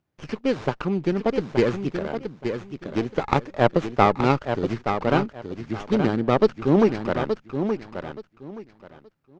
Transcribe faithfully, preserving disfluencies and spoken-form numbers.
ژٕ چھُکھ مےٚ زخم دِنہٕ پتہٕ بے عزتی کران ییٚلہِ ژٕ اتھ ایپس تابناک تعریف کران یُس نہٕ میانہِ باپتھ کٲمٕے چھُ کران کٲمٕے چھُ کران کٲمٕے چھُ کران